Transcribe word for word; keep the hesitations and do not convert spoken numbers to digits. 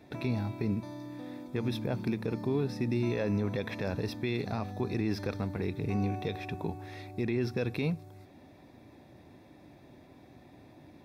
Okay, यहाँ पे जब इस पर आप क्लिक करो सीधे न्यू टेक्स्ट आ रहा है, इस पर आपको इरेज करना पड़ेगा। न्यू टेक्स्ट को इरेज करके